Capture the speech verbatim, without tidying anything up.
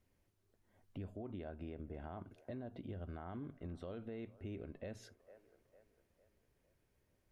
Die Rhodia GmbH änderte ihren Namen in Solvay P und S